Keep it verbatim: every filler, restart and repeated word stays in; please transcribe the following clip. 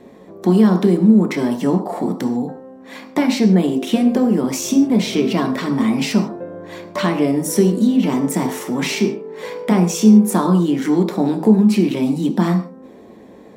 不要对牧者有苦毒，但是每天都有新的事让他难受。他人虽依然在服侍，但心早已如同工具人一般。